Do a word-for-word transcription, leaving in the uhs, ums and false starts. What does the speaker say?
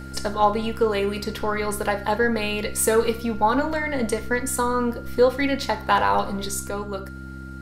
of all the ukulele tutorials that I've ever made, so if you want to learn a different song, feel free to check that out and just go look.